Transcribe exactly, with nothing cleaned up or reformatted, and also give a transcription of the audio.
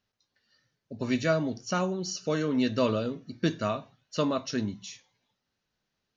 Opowiedziała mu całą swoją niedolę i pyta, co ma czynić.